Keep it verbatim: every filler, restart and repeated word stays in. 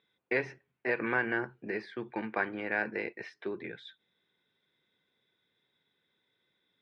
Es hermana de su compañera de estudios.